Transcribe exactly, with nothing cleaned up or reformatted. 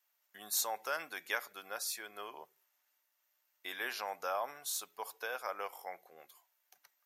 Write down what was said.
Une centaine de gardes nationaux et les gendarmes se portèrent à leur rencontre.